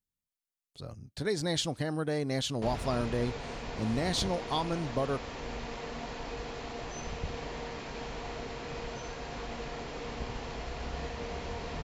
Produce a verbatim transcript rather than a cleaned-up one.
So today's National Camera Day, National Wildflower Day, and National Almond Butter.